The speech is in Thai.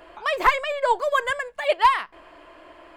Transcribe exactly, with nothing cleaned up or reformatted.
ไม่ใช่ไม่ดูก็วันนั้นมันติดอะ